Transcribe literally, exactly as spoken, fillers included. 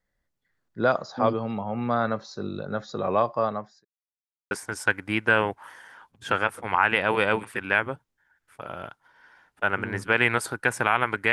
لا، اصحابي هم هم نفس ال... نفس العلاقة، نفس. بس لسه جديدة وشغفهم عالي قوي قوي في اللعبة. ف... فأنا مم. بالنسبة لي نسخة كأس العالم الجاية